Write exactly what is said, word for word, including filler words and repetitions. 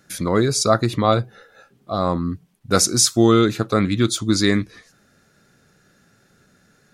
Neues, sag ich mal. Ähm, das ist wohl, ich habe da ein Video zugesehen,